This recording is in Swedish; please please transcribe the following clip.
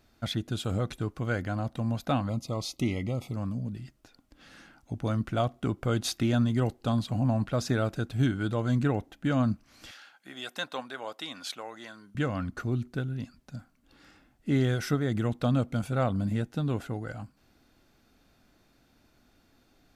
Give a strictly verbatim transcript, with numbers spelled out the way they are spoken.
De sitter så högt upp på väggarna att de måste använda sig av stegar för att nå dit. Och på en platt upphöjd sten i grottan så har någon placerat ett huvud av en grottbjörn. Vi vet inte om det var ett inslag i en björnkult eller inte. Är Chauvet-grottan öppen för allmänheten då, frågar jag.